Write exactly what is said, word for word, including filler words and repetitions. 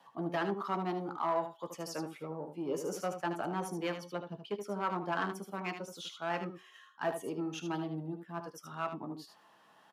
Und dann kommen auch Prozesse im Flow, wie es ist was ganz anderes, ein leeres Blatt Papier zu haben und da anzufangen, etwas zu schreiben, als eben schon mal eine Menükarte zu haben und